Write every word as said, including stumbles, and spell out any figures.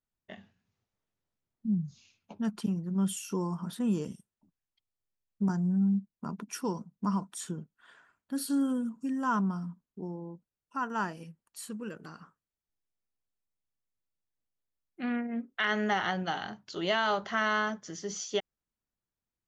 嗯，那听你这么说，好像也蛮蛮不错，蛮好吃。但是会辣吗？我怕辣诶，吃不了辣。嗯，安啦安啦，主要它只是香。